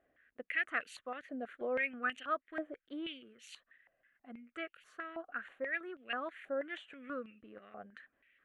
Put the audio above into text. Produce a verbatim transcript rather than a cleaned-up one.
The cutout spot in the flooring went up with ease, and Dick saw a fairly well-furnished room beyond.